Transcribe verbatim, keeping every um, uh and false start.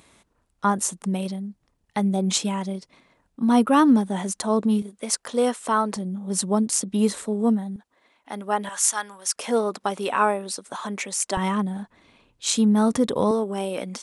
answered the maiden, and then she added, "My grandmother has told me that this clear fountain was once a beautiful woman, and when her son was killed by the arrows of the huntress Diana, she melted all away into